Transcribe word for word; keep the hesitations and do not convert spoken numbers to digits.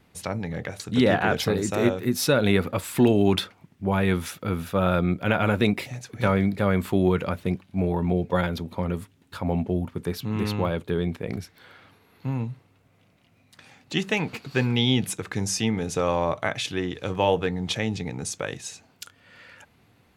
Standing, I guess. Yeah, absolutely. It, it's certainly a, a flawed way of of um, and and I think yeah, going going forward, I think more and more brands will kind of come on board with this mm. this way of doing things. Mm. Do you think the needs of consumers are actually evolving and changing in this space?